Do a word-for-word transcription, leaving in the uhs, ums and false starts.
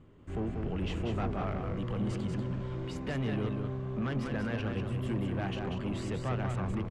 faux pour les chevaux vapeurs, les premiers skis. Puis cette année-là, même si la neige aurait dû tuer les vaches, on réussissait pas à rassembler